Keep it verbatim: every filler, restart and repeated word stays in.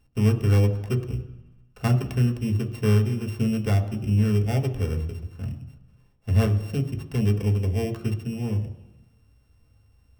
The work developed quickly. Concept therapies of charity were soon adopted in nearly all the parishes of France, and have since extended over the whole Christian world.